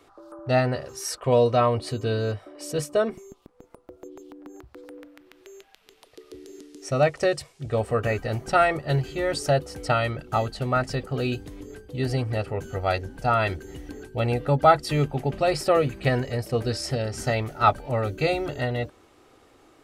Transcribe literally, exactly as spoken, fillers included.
Then scroll down to the system. Select it, go for date and time, and here set time automatically using network provided time. When you go back to your Google Play Store, you can install this uh, same app or a game, and it